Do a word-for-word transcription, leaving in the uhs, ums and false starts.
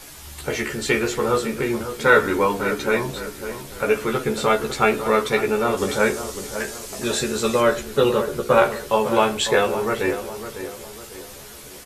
As you can see, this one hasn't been terribly well maintained, and if we look inside the tank where I've taken an element out, you'll see there's a large build-up at the back of limescale already.